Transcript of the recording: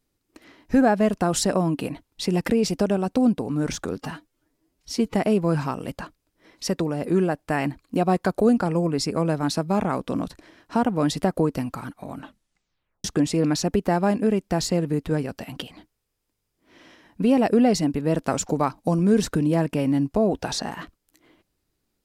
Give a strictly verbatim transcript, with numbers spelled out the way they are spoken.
Hyvä vertaus se onkin, sillä kriisi todella tuntuu myrskyltä. Sitä ei voi hallita. Se tulee yllättäen, ja vaikka kuinka luulisi olevansa varautunut, harvoin sitä kuitenkaan on. Myrskyn silmässä pitää vain yrittää selviytyä jotenkin. Vielä yleisempi vertauskuva on myrskyn jälkeinen poutasää.